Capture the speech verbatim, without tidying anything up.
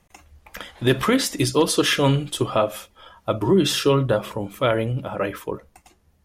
The priest is also shown to have a bruised shoulder from firing a rifle.